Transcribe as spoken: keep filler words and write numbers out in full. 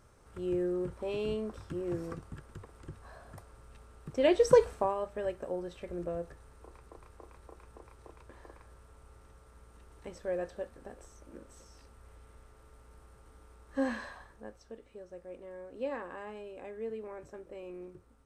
you. Thank you. Did I just, like, fall for, like, the oldest trick in the book? I swear, that's what, that's, that's, that's what it feels like right now. Yeah, I, I really want something